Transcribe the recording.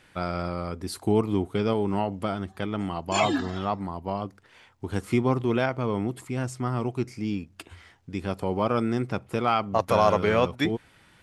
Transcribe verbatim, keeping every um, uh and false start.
على ديسكورد وكده، ونقعد بقى نتكلم مع بعض ونلعب مع بعض. وكانت في برضو لعبة بموت فيها اسمها روكيت ليج. دي كانت عبارة ان انت بتلعب حتى العربيات آه، دي. كورة.